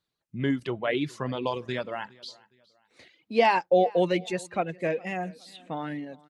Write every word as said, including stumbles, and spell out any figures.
moved away from a lot of the other apps. Yeah, or or they just kind of go, yeah, it's fine.